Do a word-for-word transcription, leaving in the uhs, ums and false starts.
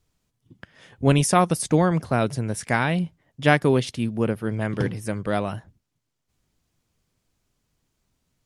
When he saw the storm clouds in the sky, Jacko wished he would have remembered his umbrella.